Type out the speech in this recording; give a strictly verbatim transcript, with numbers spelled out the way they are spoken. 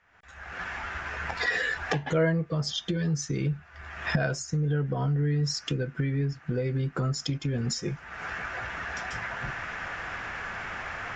The current constituency has similar boundaries to the previous Blaby constituency.